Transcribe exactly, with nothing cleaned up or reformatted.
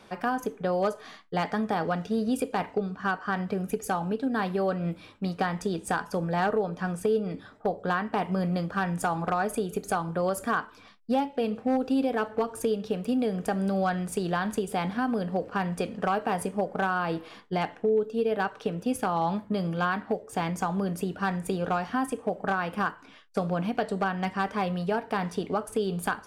เก้าสิบโดสและตั้งแต่วันที่ยี่สิบแปดกุมภาพันธ์ถึงสิบสองมิถุนายนมีการฉีดสะสมแล้วรวมทั้งสิ้น หกล้านแปดหมื่นหนึ่งพันสองร้อยสี่สิบสอง โดสค่ะแยกเป็นผู้ที่ได้รับวัคซีนเข็มที่หนึ่งจำนวน สี่ล้านสี่แสนห้าหมื่นหกพันเจ็ดร้อยแปดสิบหก รายและผู้ที่ได้รับเข็มที่สอง หนึ่งล้านหกแสนสองหมื่นสี่พันสี่ร้อยห้าสิบหก รายค่ะส่งผลให้ปัจจุบันนะคะไทยมียอดการฉีดวัคซีนสะ